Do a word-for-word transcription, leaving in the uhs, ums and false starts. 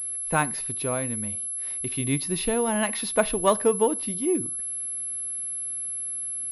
Thanks for joining me. If you're new to the show, and an extra special welcome aboard to you.